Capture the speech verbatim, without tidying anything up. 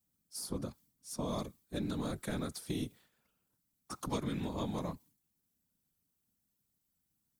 صدى صار إنما كانت في أكبر من مؤامرة.